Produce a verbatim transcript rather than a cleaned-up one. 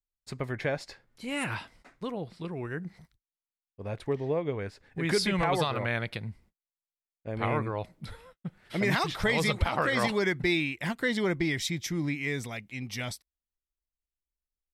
Tip of her chest? Yeah. Little, little weird. Well, that's where the logo is. It we could assume be it was on Girl. a mannequin. I mean, Power Girl. I mean, how crazy, how crazy girl. would it be? How crazy would it be if she truly is like in just